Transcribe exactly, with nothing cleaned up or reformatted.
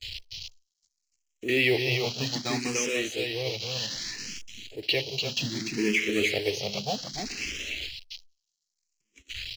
Ei, eu, eu vou ter que dar uma saída agora. Daqui a pouco eu te digo que a gente fez a conversa, tá bom? Tá bom?